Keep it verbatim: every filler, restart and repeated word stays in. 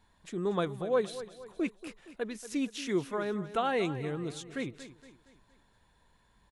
Don't you know my voice? Quick, I beseech you, for I am dying here in the street.